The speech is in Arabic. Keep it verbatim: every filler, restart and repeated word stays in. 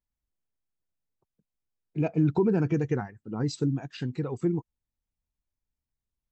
لا الكوميدي انا كده كده عارف، اللي عايز فيلم اكشن كده او فيلم